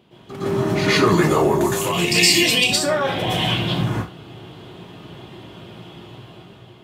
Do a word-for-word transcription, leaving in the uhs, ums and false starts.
Surely no one would find it. Excuse me, sir.